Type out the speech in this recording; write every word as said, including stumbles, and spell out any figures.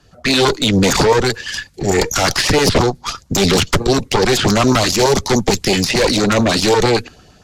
y mejor eh, acceso de los productores, una mayor competencia y una mayor